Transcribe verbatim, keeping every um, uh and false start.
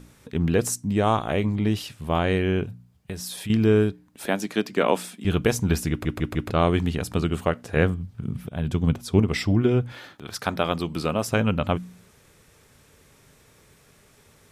im letzten Jahr eigentlich, weil es viele Fernsehkritiker auf ihre Bestenliste gibt. Da habe ich mich erstmal so gefragt, hä, eine Dokumentation über Schule, was kann daran so besonders sein? Und dann habe ich